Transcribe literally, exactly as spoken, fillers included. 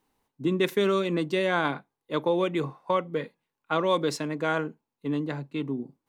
dinde fero ina jeeya e ko waɗi hoɗɓe aroɓe Sénégal ina jaha Kédougou